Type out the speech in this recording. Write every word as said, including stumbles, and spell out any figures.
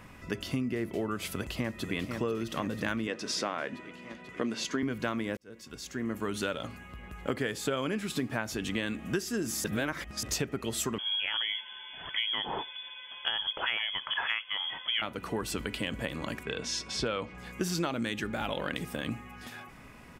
the king gave orders for the camp to be enclosed on the Damietta side, from the stream of Damietta to the stream of Rosetta. Okay, so an interesting passage again. This is a typical sort of out the course of a campaign like this. So this is not a major battle or anything.